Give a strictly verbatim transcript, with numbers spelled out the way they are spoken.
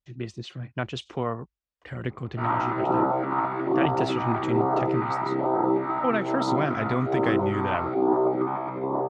business, right? Not just poor theoretical technology, but like that intersection between tech and business. When I first went, I don't think I knew that